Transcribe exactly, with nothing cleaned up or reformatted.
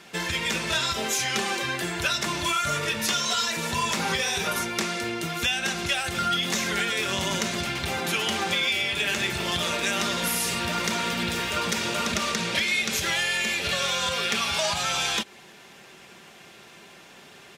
Thinking about you, that will work until I forget that I've got betrayal. Don't need anyone else. Betrayal, you're all.